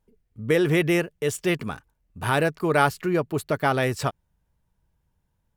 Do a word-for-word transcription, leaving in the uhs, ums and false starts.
Belvedere एस्टेटमा भारतको राष्ट्रिय पुस्तकालय छ।